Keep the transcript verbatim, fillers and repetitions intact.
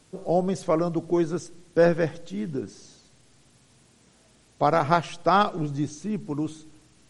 homens falando coisas pervertidas, para arrastar os discípulos